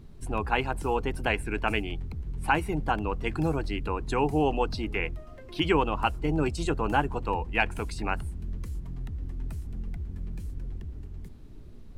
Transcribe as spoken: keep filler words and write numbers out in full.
の開発をお手伝いするために最先端のテクノロジーと情報を用いて企業の発展の一助となることを約束します。